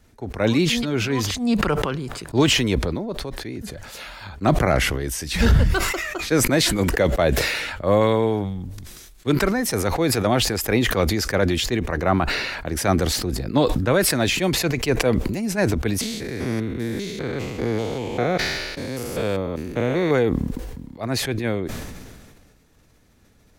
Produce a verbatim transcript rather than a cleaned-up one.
Про личную лучше жизнь. Лучше не про политику. Лучше не про... Ну, вот, вот видите, напрашивается. Сейчас начнут копать. В интернете заходите, домашняя страничка Латвийское радио четыре, программа «Александр Студия». Но давайте начнем. Все-таки это, я не знаю, это политика. Она сегодня